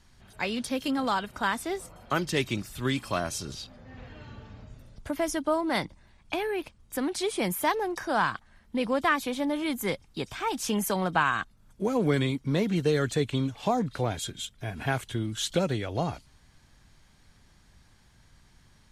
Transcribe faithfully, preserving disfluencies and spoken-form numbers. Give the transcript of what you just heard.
Are you taking a lot of classes? I'm taking three classes. Professor Bowman, Eric 怎么只选三门课啊？美国大学生的日子也太轻松了吧？ Well, Winnie, maybe they are taking hard classes and have to study a lot.